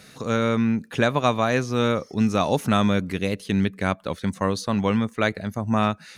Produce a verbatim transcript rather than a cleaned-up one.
ähm, clevererweise unser Aufnahmegerätchen mitgehabt auf dem Forest Sound. Wollen wir vielleicht einfach mal